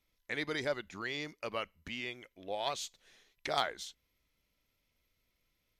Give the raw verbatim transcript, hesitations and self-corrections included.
Anybody have a dream about being lost? Guys,